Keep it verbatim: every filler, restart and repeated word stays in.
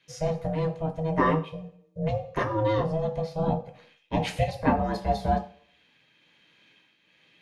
ser também oportunidade mental, né? Às vezes a pessoa, é difícil para algumas pessoas